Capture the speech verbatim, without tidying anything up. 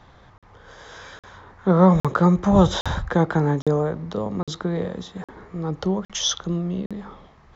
рома компот как она делает дома с грязи на творческом мире